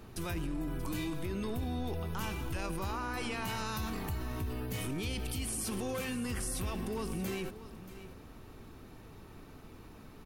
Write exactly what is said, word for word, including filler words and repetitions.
Свою глубину отдавая, в ней птиц вольных свободный